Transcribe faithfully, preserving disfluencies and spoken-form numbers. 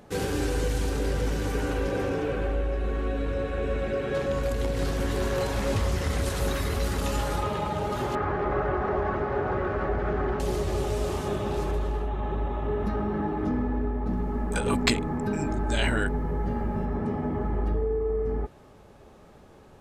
Okay, that hurt.